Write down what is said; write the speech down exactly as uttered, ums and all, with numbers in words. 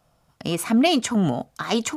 이 삼 레인 총무, 아, 이 총